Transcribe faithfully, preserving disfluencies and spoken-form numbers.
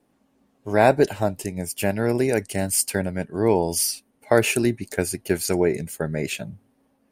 Rabbit hunting is generally against tournament rules, partially because it gives away information.